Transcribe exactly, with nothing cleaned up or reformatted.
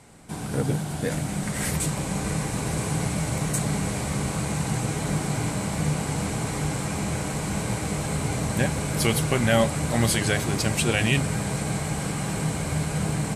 Grabe. Yeah. Yeah, so it's putting out almost exactly the temperature that I need.